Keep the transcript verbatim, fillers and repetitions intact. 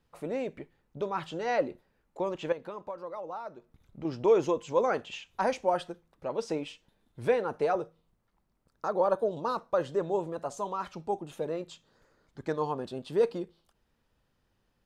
Felipe, do Martinelli, quando estiver em campo, pode jogar ao lado dos dois outros volantes? A resposta para vocês vem na tela, agora com mapas de movimentação, uma arte um pouco diferente do que normalmente a gente vê aqui.